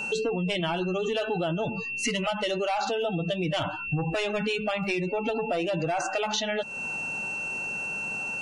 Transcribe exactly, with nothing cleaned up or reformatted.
ఉంటే నాలుగు రోజులకు గాను సినిమా తెలుగు రాష్ట్రాల్లో మొత్తం మీద ముప్పై ఒకటి పాయింట్ ఏడు కోట్లకు పైగా గ్రాస్ కలెక్షన్లు